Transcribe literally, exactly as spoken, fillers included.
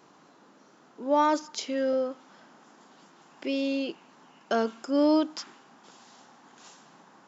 was to be a good